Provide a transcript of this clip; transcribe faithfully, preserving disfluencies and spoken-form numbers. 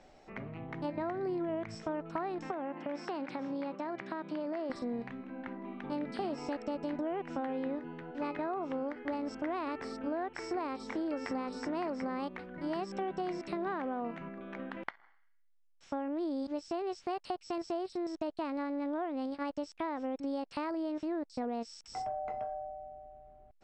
It only works for zero point four percent of the adult population. In case it didn't work for you, that oval, when scratched, looks slash feels slash smells like yesterday's tomorrow. For me, the synesthetic sensations began on the morning I discovered the Italian Futurists.